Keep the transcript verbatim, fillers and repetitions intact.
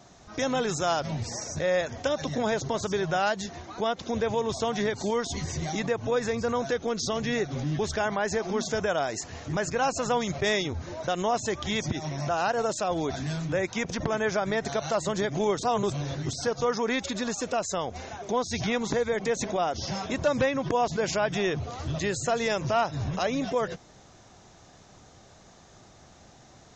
penalizado, é, tanto com responsabilidade quanto com devolução de recursos e depois ainda não ter condição de buscar mais recursos federais. Mas graças ao empenho da nossa equipe da área da saúde, da equipe de planejamento e captação de recursos, no, no setor jurídico e de licitação, conseguimos reverter esse quadro. E também não posso deixar de, de salientar a importância